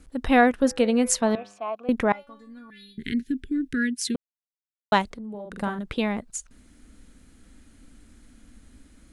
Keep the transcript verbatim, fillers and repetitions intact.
The parrot was getting its feathers sadly draggled in the rain, and the poor bird soon wet and woebegone appearance.